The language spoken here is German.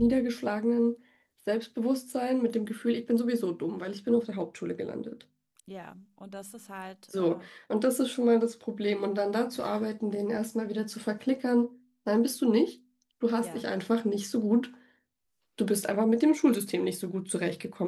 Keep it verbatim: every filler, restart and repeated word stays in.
niedergeschlagenen Selbstbewusstsein, mit dem Gefühl, ich bin sowieso dumm, weil ich bin auf der Hauptschule gelandet. Ja, und das ist halt, So, äh, und das ist schon mal das Problem. Und dann dazu arbeiten, den erstmal wieder zu verklickern. Nein, bist du nicht. Du hast dich ja. einfach nicht so gut. Du bist einfach mit dem Schulsystem nicht so gut zurechtgekommen.